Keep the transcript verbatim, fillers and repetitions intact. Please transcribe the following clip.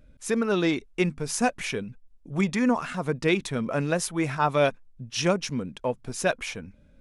Similarly, in perception, we do not have a datum unless we have a judgment of perception.